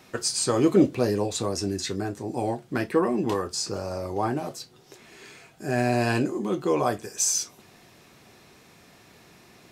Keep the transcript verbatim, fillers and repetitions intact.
So you can play it also as an instrumental or make your own words, uh, why not? And we'll go like this.